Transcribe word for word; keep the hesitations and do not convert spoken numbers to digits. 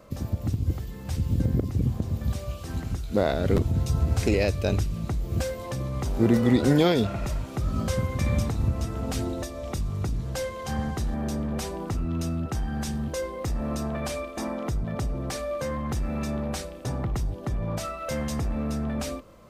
Baru kelihatan gurih-gurih nyoy.